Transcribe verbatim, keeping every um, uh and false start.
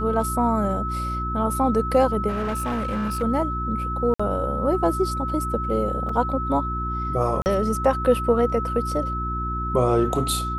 relations, euh, des relations de cœur et des relations émotionnelles. Du coup, euh, oui, vas-y, je t'en prie, s'il te plaît, euh, raconte-moi. Bah, Euh, j'espère que je pourrai t'être utile. bah écoute,